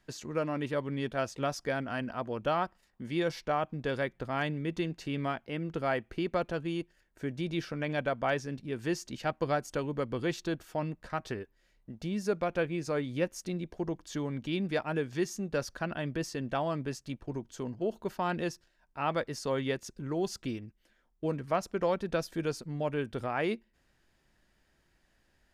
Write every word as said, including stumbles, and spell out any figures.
bist oder noch nicht abonniert hast, lass gern ein Abo da. Wir starten direkt rein mit dem Thema M drei P Batterie. Für die, die schon länger dabei sind, ihr wisst, ich habe bereits darüber berichtet von CATL. Diese Batterie soll jetzt in die Produktion gehen. Wir alle wissen, das kann ein bisschen dauern, bis die Produktion hochgefahren ist, aber es soll jetzt losgehen. Und was bedeutet das für das Model drei?